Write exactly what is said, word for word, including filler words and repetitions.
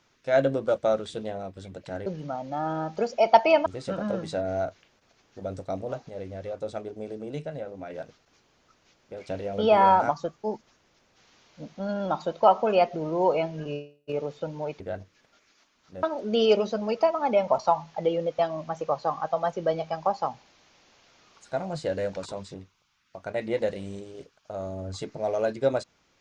Kayak ada beberapa rusun yang aku sempat cari. Itu gimana? Terus eh tapi emang Nanti siapa tahu mm-mm. bisa membantu kamu lah nyari-nyari atau sambil milih-milih kan ya lumayan. Biar cari yang lebih Iya, enak maksudku mm, maksudku aku lihat dulu yang di rusunmu itu. dan dan Emang di rusunmu itu emang ada yang kosong? Ada unit yang masih kosong atau masih banyak yang kosong? sekarang masih ada yang kosong sih. Makanya dia dari eh, si pengelola juga masih